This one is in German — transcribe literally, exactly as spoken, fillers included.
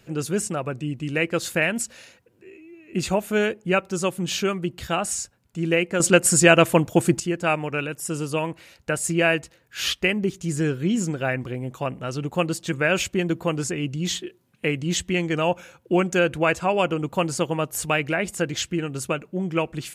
das wissen, aber die, die Lakers-Fans, ich hoffe, ihr habt es auf dem Schirm, wie krass die Lakers letztes Jahr davon profitiert haben oder letzte Saison, dass sie halt ständig diese Riesen reinbringen konnten. Also du konntest JaVale spielen, du konntest A D A D spielen, genau, und äh, Dwight Howard, und du konntest auch immer zwei gleichzeitig spielen und das war halt unglaublich